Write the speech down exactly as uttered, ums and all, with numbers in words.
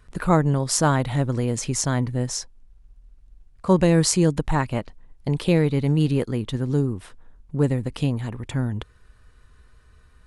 The cardinal sighed heavily as he signed this. Colbert sealed the packet and carried it immediately to the Louvre, whither the king had returned.